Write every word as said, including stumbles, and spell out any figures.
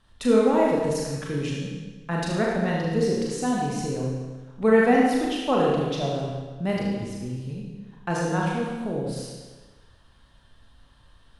To arrive at this conclusion, and to recommend a visit to Sandyseal, were events which followed each other, medically speaking, as a matter of course.